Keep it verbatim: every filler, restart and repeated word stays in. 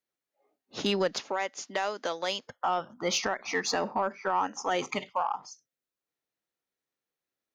He would spread snow the length of the structure so horse-drawn sleighs could cross.